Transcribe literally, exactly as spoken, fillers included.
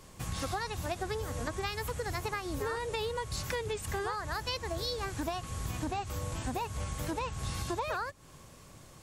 ところでこれ飛ぶにはどのくらいの速度出せばいいの？なんで今聞くんですか？もうローテートでいいや。飛べ飛べ飛べ飛べ飛べ飛べ。